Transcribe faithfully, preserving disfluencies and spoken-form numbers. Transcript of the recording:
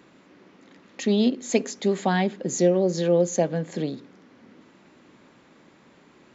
three six two five zero zero seven three